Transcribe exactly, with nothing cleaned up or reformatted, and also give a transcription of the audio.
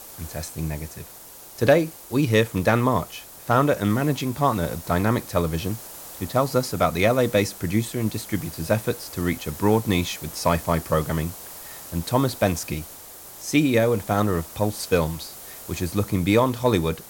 and testing negative. Today, we hear from Dan March, founder and managing partner of Dynamic Television, who tells us about the L A-based producer and distributor's efforts to reach a broad niche with sci-fi programming, and Thomas Bensky, C E O and founder of Pulse Films, which is looking beyond Hollywood